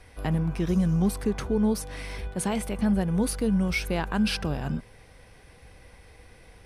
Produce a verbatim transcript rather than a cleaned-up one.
einem geringen Muskeltonus. Das heißt, er kann seine Muskeln nur schwer ansteuern.